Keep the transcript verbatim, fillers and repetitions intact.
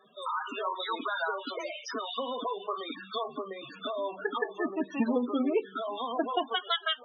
I know when you better. So home for me, home for me, home, home for me, home for me, home, home for me.